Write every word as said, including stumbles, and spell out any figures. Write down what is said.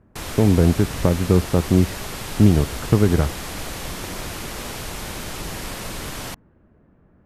Będzie trwać do ostatnich minut. Kto wygra?